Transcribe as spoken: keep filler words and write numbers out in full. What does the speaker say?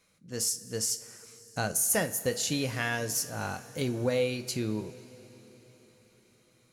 this this uh, sense that she has uh, a way to